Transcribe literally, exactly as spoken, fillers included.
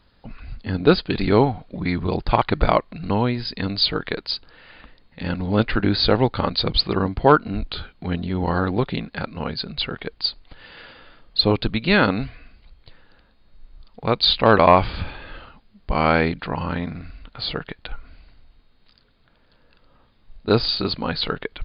In this video, we will talk about noise in circuits, and we'll introduce several concepts that are important when you are looking at noise in circuits. So to begin, let's start off by drawing a circuit. This is my circuit.